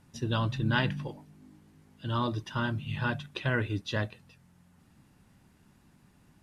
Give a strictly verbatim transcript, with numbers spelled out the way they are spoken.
lasted until nightfall, and all the time he had to carry his jacket.